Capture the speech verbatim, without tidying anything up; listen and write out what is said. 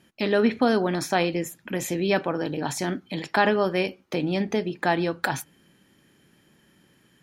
El obispo de Buenos Aires recibía por delegación el cargo de teniente vicario castrense.